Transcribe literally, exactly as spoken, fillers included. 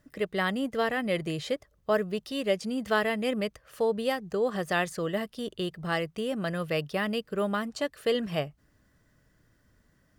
कृपलानी द्वारा निर्देशित और विकी रजनी द्वारा निर्मित फ़ोबिया दो हजार सोलह की एक भारतीय मनोवैज्ञानिक रोमांचक फ़िल्म है।